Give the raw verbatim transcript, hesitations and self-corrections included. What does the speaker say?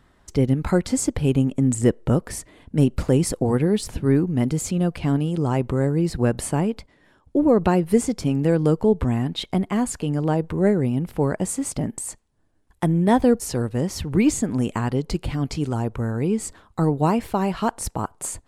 in participating in ZipBooks may place orders through Mendocino County Library's website or by visiting their local branch and asking a librarian for assistance. Another service recently added to county libraries are Wi-Fi hotspots.